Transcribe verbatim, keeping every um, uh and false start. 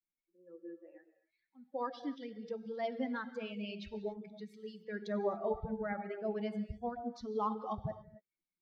We know they're there. Unfortunately, we don't live in that day and age where one can just leave their door open wherever they go. It is important to lock up